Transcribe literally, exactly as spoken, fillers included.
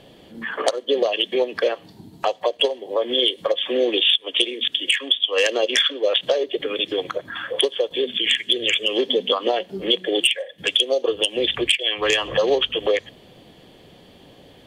родила ребенка, а потом в ней проснулись материнские чувства, и она решила оставить этого ребенка, то соответствующую денежную выплату она не получает. Таким образом, мы исключаем вариант того, чтобы